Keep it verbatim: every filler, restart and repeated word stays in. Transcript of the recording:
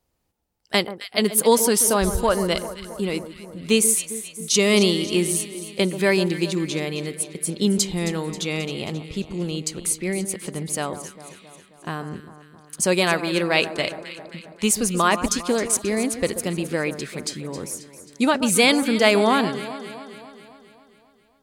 And and it's also so important that, you know, this journey is a very individual journey, and it's it's an internal journey, and people need to experience it for themselves. Um, so again, I reiterate that this was my particular experience, but it's going to be very different to yours. You might be Zen from day one.